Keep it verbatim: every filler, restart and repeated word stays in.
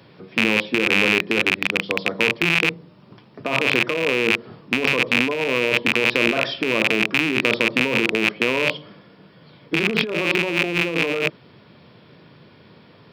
financière et monétaire de dix-neuf cent cinquante-huit. Par conséquent, euh, mon sentiment euh, en ce qui concerne l'action accomplie est un sentiment de confiance. Et aussi un sentiment de confiance dans la